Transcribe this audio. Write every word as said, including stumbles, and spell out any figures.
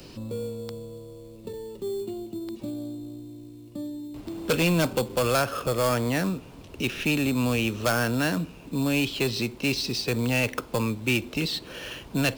Πριν από πολλά χρόνια η φίλη μου η Βάνα μου είχε ζητήσει σε μια εκπομπή της να